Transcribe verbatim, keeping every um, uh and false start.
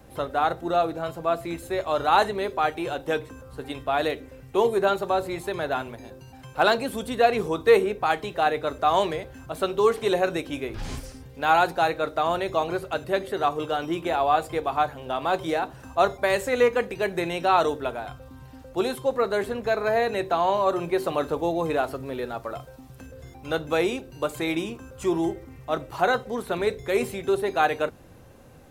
सरदारपुरा विधानसभा seat से और राज्य में पार्टी अध्यक्ष सचिन पायलट टोंक विधानसभा सीट से मैदान में हैं। हालांकि सूची जारी होते ही पार्टी कार्यकर्ताओं में असंतोष की लहर देखी गई। नाराज कार्यकर्ताओं ने कांग्रेस अध्यक्ष राहुल गांधी के आवास के बाहर हंगामा किया और पैसे लेकर टिकट देने का आरोप लगाया। पुलिस को प्रदर्शन कर रहे नेताओं और उनके समर्थकों को हिरासत में लेना पड़ा। नदबई, बसेड़ी, चुरू और भरतपुर समेत कई सीटों से कार्यकर्ता